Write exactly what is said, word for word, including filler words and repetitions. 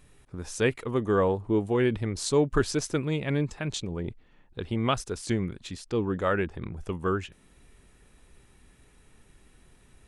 for the sake of a girl who avoided him so persistently and intentionally that he must assume that she still regarded him with aversion.